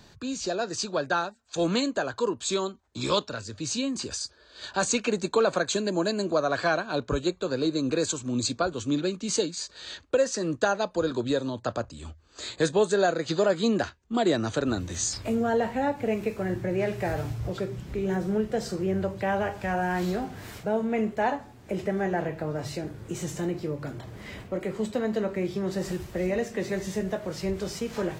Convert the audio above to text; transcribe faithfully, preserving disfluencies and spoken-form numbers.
propicia la desigualdad, fomenta la corrupción y otras deficiencias. Así criticó la fracción de Morena en Guadalajara al proyecto de Ley de Ingresos Municipal dos mil veintiséis, presentada por el gobierno tapatío. Es voz de la regidora Guinda, Mariana Fernández. En Guadalajara creen que con el predial caro o que las multas subiendo cada, cada año va a aumentar el tema de la recaudación, y se están equivocando, porque justamente lo que dijimos es el predial les creció el sesenta por ciento, sí, por la